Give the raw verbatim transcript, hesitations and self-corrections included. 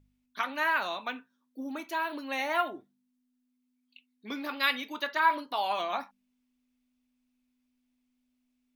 ครั้งหน้าเหรอมันกูไม่จ้างมึงแล้วมึงทำงานอย่างนี้กูจะจ้างมึงต่อเหรอ